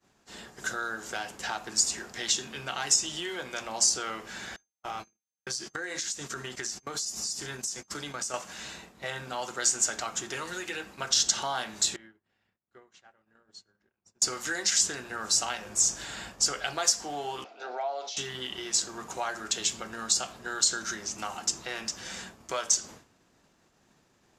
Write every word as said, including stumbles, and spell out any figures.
occur that happens to your patient in the I C U. And then also, um, it's very interesting for me because most students, including myself and all the residents I talk to, they don't really get much time to go shadow neurosurgeons. So if you're interested in neuroscience, so at my school, neurology is a required rotation, but neuro neurosurgery is not. And but